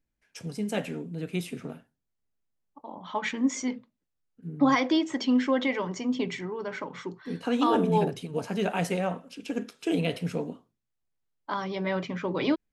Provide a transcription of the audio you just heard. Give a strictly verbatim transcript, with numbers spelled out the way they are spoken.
重新再植入，那就可以取出来。哦，好神奇！我嗯，还第一次听说这种晶体植入的手术。对，它的英哦，文名你可能我听过，它就叫 I C L，这这个这个应该听说过。啊、也没有听说过，因为。